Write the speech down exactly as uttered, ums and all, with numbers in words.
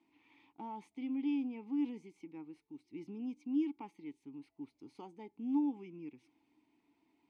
стремление выразить себя в искусстве, изменить мир посредством искусства, создать новый мир искусства.